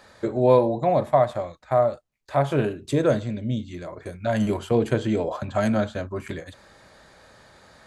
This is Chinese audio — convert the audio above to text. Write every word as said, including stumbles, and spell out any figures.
我我跟我的发小，他他是阶段性的密集聊天，但有时候确实有很长一段时间不去联系。